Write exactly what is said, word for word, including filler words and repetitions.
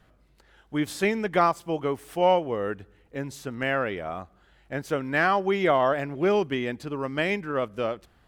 We've seen the gospel go forward in Samaria, and so now we are and will be into the remainder of the